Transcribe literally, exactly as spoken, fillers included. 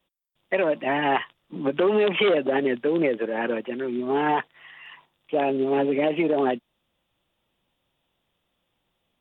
အဲ့တော့ဒါမတုံးမျိုးဖြစ်ရတာနဲ့တုံးနေဆိုတာတော့ကျွန်တော်မြန်မာကျန်မြန်မာစကားရှိတော့